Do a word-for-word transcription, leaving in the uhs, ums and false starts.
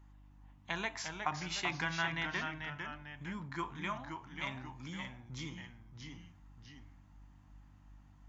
Alex Abisheganaden, Liu Guoliang, and Li Jin.